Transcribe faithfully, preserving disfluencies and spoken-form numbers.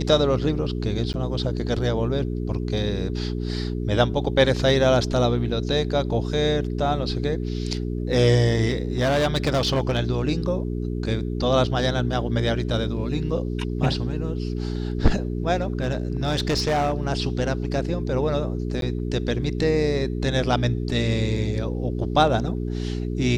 de los libros, que es una cosa que querría volver, porque pff, me da un poco pereza ir hasta la biblioteca, coger, tal, no sé qué. Eh, y ahora ya me he quedado solo con el Duolingo, que todas las mañanas me hago media horita de Duolingo, más o menos. Bueno, que no es que sea una super aplicación, pero bueno, te, te permite tener la mente ocupada, ¿no? Y